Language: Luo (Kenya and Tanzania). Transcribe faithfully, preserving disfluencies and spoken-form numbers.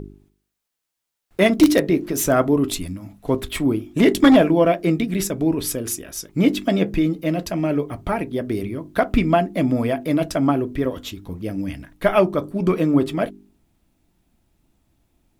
En tich adek saa aboro otieno, koth chwe. Liet manie alwora en digris aboro Celsius. Ng'ich manie piny en atamalo apar gi abiriyo, ka pi man e muya en atamalo piero ochiko gi ang'wen. Ka auka kudho e ng'wech mar